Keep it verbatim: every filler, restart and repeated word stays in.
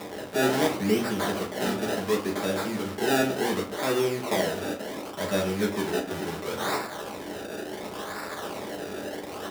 or not making such a point of birthday by either phone or the following call. I got a nickel open your breath.